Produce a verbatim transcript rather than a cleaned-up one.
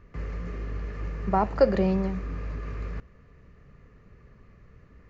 бабка гренни